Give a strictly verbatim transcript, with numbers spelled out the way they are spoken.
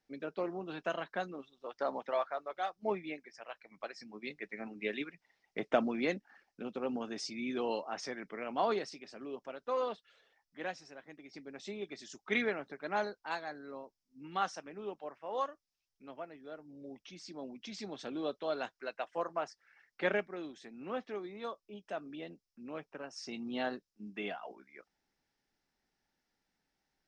mientras todo el mundo se está rascando, nosotros estábamos trabajando acá. Muy bien que se rasquen, me parece muy bien que tengan un día libre, está muy bien. Nosotros hemos decidido hacer el programa hoy, así que saludos para todos. Gracias a la gente que siempre nos sigue, que se suscribe a nuestro canal. Háganlo más a menudo, por favor. Nos van a ayudar muchísimo, muchísimo. Saludo a todas las plataformas que reproducen nuestro video y también nuestra señal de audio.